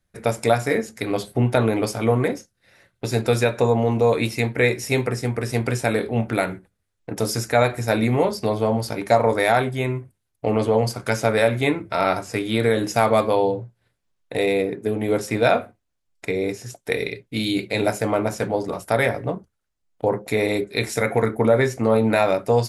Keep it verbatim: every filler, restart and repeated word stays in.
estas clases que nos juntan en los salones, pues entonces ya todo mundo y siempre, siempre, siempre, siempre sale un plan. Entonces cada que salimos nos vamos al carro de alguien o nos vamos a casa de alguien a seguir el sábado eh, de universidad, que es este, y en la semana hacemos las tareas, ¿no? Porque extracurriculares no hay nada, todos